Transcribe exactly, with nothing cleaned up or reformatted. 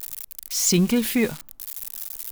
Singlefyr